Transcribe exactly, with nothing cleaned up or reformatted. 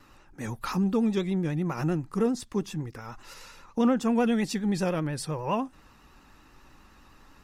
매우 감동적인 면이 많은 그런 스포츠입니다. 오늘 정관용의 지금 이 사람에서